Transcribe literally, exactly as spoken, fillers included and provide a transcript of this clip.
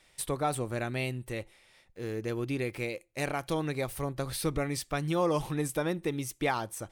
questo caso veramente eh, devo dire che Erraton che affronta questo brano in spagnolo onestamente mi spiazza.